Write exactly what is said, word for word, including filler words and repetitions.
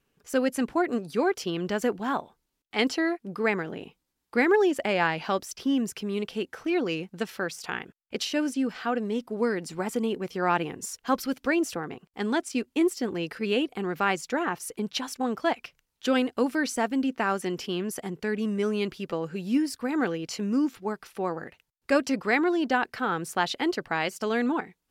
So it's important your team does it well. Enter Grammarly. Grammarly's A I helps teams communicate clearly the first time. It shows you how to make words resonate with your audience, helps with brainstorming, and lets you instantly create and revise drafts in just one click. Join over seventy thousand teams and thirty million people who use Grammarly to move work forward. Go to grammarly dot com slash enterprise to learn more.